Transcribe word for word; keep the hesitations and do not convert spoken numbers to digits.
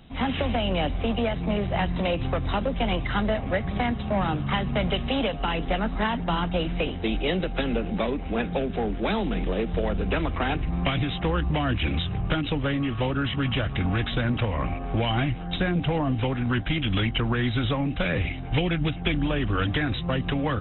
Pennsylvania, C B S News estimates Republican incumbent Rick Santorum has been defeated by Democrat Bob Casey. The independent vote went overwhelmingly for the Democrat. By historic margins, Pennsylvania voters rejected Rick Santorum. Why? Santorum voted repeatedly to raise his own pay, voted with big labor against right to work.